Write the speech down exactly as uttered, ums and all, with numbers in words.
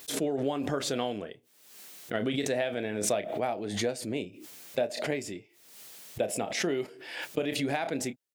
for one person only. Right? We get to heaven and it's like, wow, it was just me. That's crazy. That's not true. But if you happen to